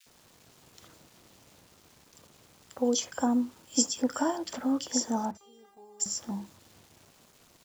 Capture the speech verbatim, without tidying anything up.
Пучком издвигают руки золотые волосы.